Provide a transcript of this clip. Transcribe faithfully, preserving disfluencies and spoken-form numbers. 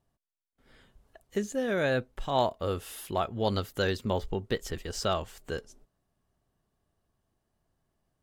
Is there a part of like one of those multiple bits of yourself that